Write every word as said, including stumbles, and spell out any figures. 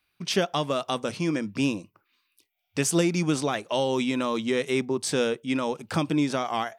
of a of a human being. This lady was like, oh, you know, you're able to, you know, companies are, are